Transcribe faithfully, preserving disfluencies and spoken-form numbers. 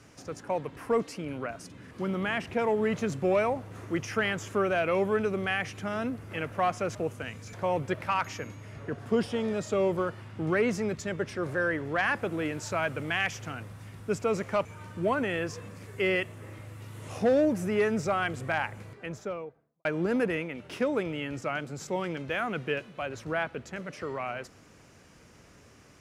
That's called the protein rest. When the mash kettle reaches boil, we transfer that over into the mash tun in a process full of things. It's called decoction. You're pushing this over, raising the temperature very rapidly inside the mash tun. This does a couple. One is it holds the enzymes back. And so by limiting and killing the enzymes and slowing them down a bit by this rapid temperature rise,